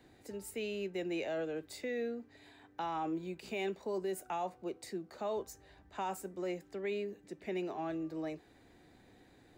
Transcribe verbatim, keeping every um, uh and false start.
and see than the other two. Um, you can pull this off with two coats, possibly three, depending on the length.